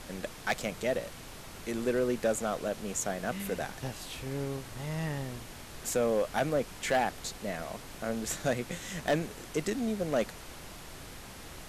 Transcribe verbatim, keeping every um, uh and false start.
and I can't get it. It literally does not let me sign up for that. That's true, man. So I'm like trapped now. I'm just like, and it didn't even like